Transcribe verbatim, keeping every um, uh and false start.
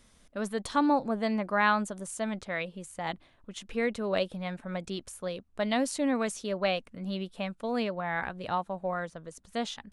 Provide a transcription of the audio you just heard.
It was the tumult within the grounds of the cemetery, he said, which appeared to awaken him from a deep sleep, but no sooner was he awake than he became fully aware of the awful horrors of his position.